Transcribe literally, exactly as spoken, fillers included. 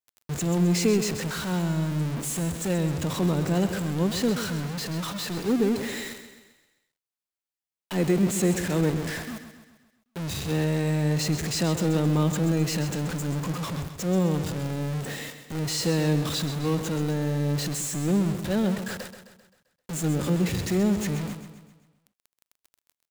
בתור מישהי שככה נמצאת בתוך המעגל הקרוב שלך, שלך של אודי, I didn't see it coming. ושהתקשרת ואמרת לי שאתם כזה לא כל כך טוב, ויש מחשבות על, של סיום הפרק, זה מאוד הפתיע אותי.